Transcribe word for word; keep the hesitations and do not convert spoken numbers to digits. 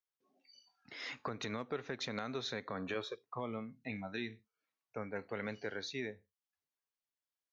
Continuó perfeccionándose con Josep Colom en Madrid, donde actualmente reside.